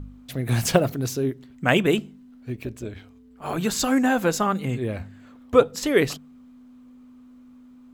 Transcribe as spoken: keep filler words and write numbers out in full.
We're going to turn up in a suit. Maybe. He could do. Oh, you're so nervous, aren't you? Yeah. But seriously.